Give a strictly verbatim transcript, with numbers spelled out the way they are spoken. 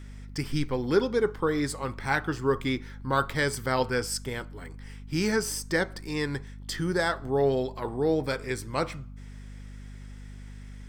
to heap a little bit of praise on Packers rookie Marquez Valdes-Scantling. He has stepped in to that role, a role that is much